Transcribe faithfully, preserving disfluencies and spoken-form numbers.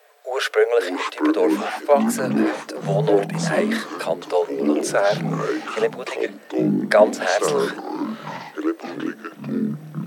Ursprünglich in Dübendorf aufgewachsen, heute Wohnort in Eich, Kanton Luzern. Helene Budliger, ganz herzlich.